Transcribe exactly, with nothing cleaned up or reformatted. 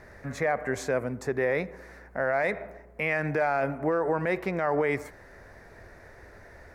chapter seven today, all right? And uh, we're, we're making our way through.